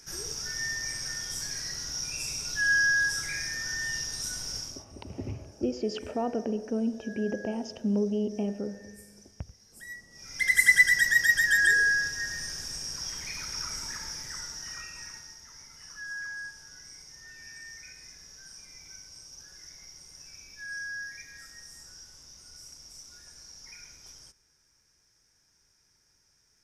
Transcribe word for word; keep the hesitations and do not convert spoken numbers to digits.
This is probably going to be the best movie ever.